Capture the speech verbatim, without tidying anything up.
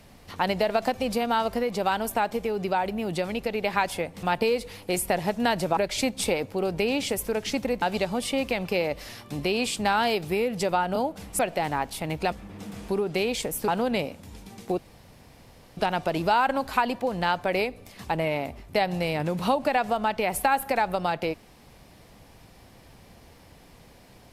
અને દર વખતની જેમ આ વખતે જવાનો સાથે તેઓ દિવાળીની ઉજવણી કરી રહ્યા છે, માટે જ એ સરહદના જવાનો સુરક્ષિત છે. પૂરો દેશ સુરક્ષિત રીતે આવી રહ્યો છે, કેમ કે દેશના એ વીર જવાનો પર તૈનાત છે. એટલા પૂરો દેશ જવાનોને પોતાના પરિવારનો ખાલીપો ના પડે અને તેમને અનુભવ કરાવવા માટે, અહેસાસ કરાવવા માટે